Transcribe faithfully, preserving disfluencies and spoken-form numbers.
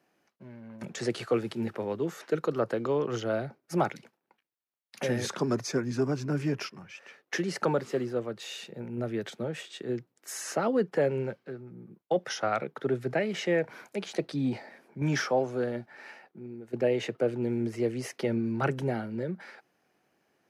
czy z jakichkolwiek innych powodów, tylko dlatego, że zmarli. Czyli skomercjalizować na wieczność. Czyli skomercjalizować na wieczność. Cały ten obszar, który wydaje się jakiś taki niszowy, wydaje się pewnym zjawiskiem marginalnym,